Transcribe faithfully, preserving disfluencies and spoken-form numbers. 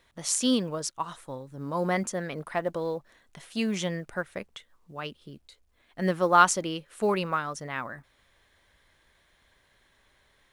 The scene was awful, the momentum incredible, the fusion perfect, white heat, and the velocity forty miles an hour.